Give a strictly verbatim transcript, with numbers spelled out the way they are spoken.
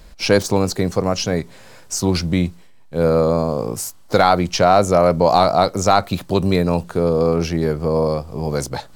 šéf Slovenskej informačnej služby e, strávi čas, alebo a, a za akých podmienok e, žije v, vo väzbe.